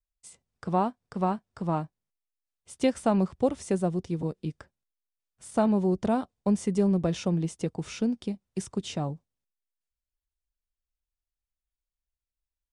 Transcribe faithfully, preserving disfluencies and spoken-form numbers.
Ква, ква, ква. С тех самых пор все зовут его Ик. С самого утра он сидел на большом листе кувшинки и скучал.